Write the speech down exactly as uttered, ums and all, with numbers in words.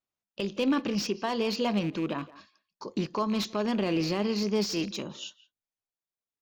El tema principal és l'aventura i com es poden realitzar els desitjos.